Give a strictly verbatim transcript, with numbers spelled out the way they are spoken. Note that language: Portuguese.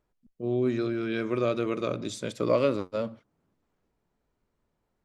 Ui, ui, ui, é verdade, é verdade. Isso tens toda a razão.